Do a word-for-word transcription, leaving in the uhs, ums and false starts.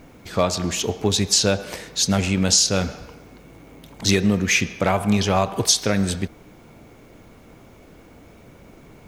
Vycházeli už z opozice, snažíme se zjednodušit právní řád, odstranit zbytečné